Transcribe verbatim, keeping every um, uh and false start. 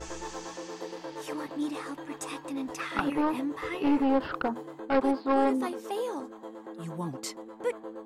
You want me to help protect an entire empire? What if I fail? You won't. But